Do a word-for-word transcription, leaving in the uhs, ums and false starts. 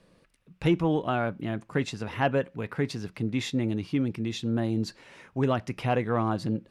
People are, you know, creatures of habit. We're creatures of conditioning, and the human condition means we like to categorize and